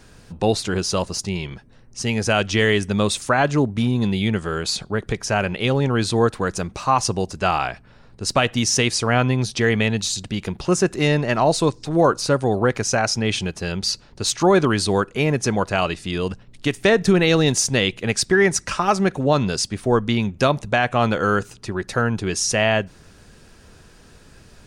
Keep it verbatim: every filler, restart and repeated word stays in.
bolster his self-esteem. Seeing as how Jerry is the most fragile being in the universe, Rick picks out an alien resort where it's impossible to die. Despite these safe surroundings, Jerry manages to be complicit in and also thwart several Rick assassination attempts, destroy the resort and its immortality field, get fed to an alien snake, and experience cosmic oneness before being dumped back onto Earth to return to his sad,